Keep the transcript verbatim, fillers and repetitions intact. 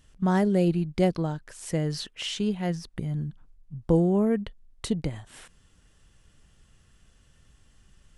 My Lady Dedlock says she has been bored to death.